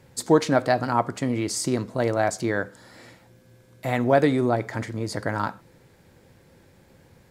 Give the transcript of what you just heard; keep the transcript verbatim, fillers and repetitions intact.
was fortunate enough to have an opportunity to see him play last year. And whether you like country music or not,